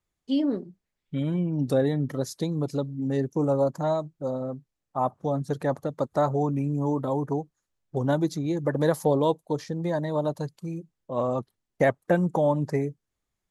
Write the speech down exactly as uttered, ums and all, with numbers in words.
क्यों? हम्म very interesting. मतलब मेरे को लगा था अ, आपको आंसर क्या पता पता हो नहीं हो, डाउट हो, होना भी चाहिए। बट मेरा फॉलो अप क्वेश्चन भी आने वाला था कि कैप्टन कौन थे